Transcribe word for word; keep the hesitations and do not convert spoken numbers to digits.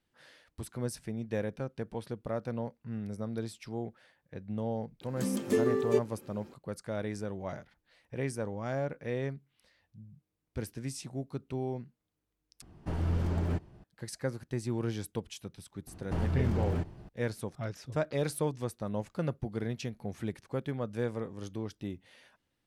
Пускаме се в едни дерета, те после правят едно, м- не знам дали си чувал, едно, то не е състезание, то е една възстановка, която се казва Razor Wire. Razor Wire е, представи си го като, как се казваха тези оръжия с топчетата, с които стрелят? Paintball. Airsoft. Airsoft. Това е Airsoft възстановка на пограничен конфликт, в който има две връждуващи